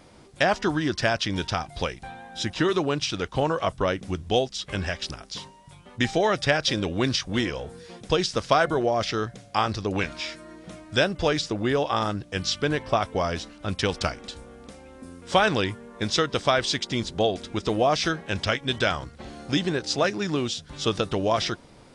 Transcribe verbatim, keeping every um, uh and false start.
After reattaching the top plate, secure the winch to the corner upright with bolts and hex nuts. Before attaching the winch wheel, place the fiber washer onto the winch. Then place the wheel on and spin it clockwise until tight. Finally, insert the five sixteenths bolt with the washer and tighten it down, leaving it slightly loose so that the washer